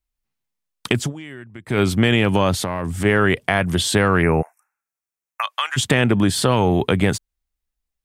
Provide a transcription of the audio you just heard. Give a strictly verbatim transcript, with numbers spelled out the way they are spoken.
It's weird because many of us are very adversarial, understandably so, against